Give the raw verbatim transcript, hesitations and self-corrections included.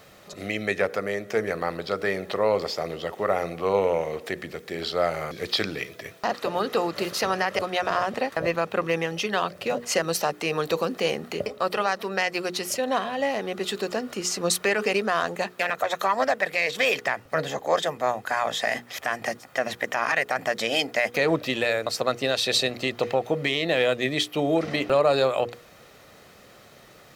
Immediatamente mia mamma è già dentro, la stanno già curando, tempi d'attesa eccellenti. Certo, molto utili. Siamo andati con mia madre, aveva problemi a un ginocchio, siamo stati molto contenti. Ho trovato un medico eccezionale, mi è piaciuto tantissimo, spero che rimanga. È una cosa comoda perché è svelta. Pronto soccorso è un po' un caos, eh. Tanta da aspettare, tanta gente. Che è utile, stamattina si è sentito poco bene, aveva dei disturbi, allora ho